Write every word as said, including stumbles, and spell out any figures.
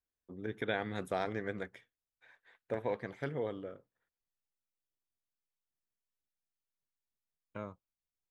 طب ليه كده يا عم؟ هتزعلني منك. طب هو كان حلو ولا؟ اه.